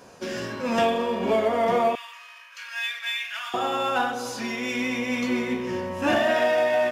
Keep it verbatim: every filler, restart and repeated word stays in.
The world they may not see.